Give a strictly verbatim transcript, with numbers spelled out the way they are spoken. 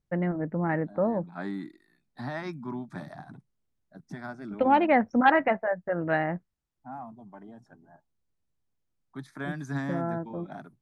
बने होंगे तुम्हारे तो। अरे भाई, है एक ग्रुप है यार, अच्छे खासे लोग तुम्हारी हैं। कैसा तुम्हारा कैसा चल रहा है? हाँ मतलब बढ़िया चल रहा है। कुछ फ्रेंड्स हैं, अच्छा देखो तो यार,